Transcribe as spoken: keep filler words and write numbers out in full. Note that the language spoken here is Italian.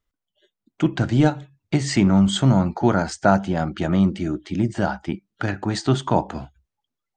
Tuttavia, essi non sono ancora stati ampiamente utilizzati per questo scopo.